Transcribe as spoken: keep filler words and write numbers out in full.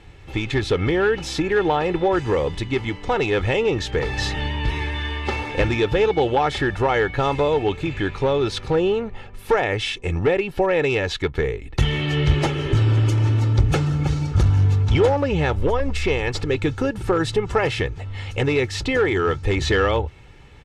Features a mirrored cedar-lined wardrobe to give you plenty of hanging space. And the available washer-dryer combo will keep your clothes clean, fresh, and ready for any escapade. You only have one chance to make a good first impression, and the exterior of Pace Aero